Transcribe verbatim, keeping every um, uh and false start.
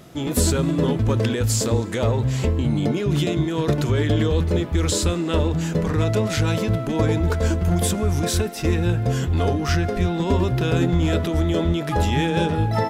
Но подлец солгал, и не мил ей мертвый летный персонал. Продолжает Боинг путь свой в высоте, но уже пилота нету в нем нигде.